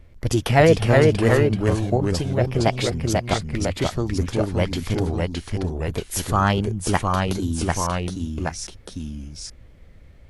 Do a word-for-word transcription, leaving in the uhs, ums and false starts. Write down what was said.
But he carried, he carried, carried with him haunting recollections of that beautiful little red fiddle, red fiddle with its fine black keys, black keys.